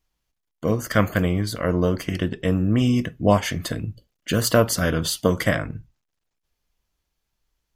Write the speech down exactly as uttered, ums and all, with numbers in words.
Both companies are located in Mead, Washington, just outside of Spokane.